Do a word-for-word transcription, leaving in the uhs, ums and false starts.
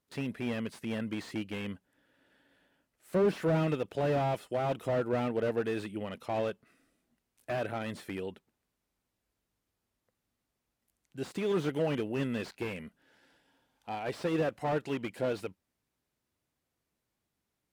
p.m. It's the N B C game. First round of the playoffs, wild card round, whatever it is that you want to call it, at Heinz Field. The Steelers are going to win this game. Uh, I say that partly because the